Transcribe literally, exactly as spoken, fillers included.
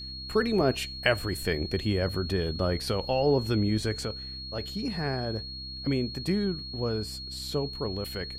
pretty much everything that he ever did. Like, so all of the music. So like he had, I mean, the dude was so prolific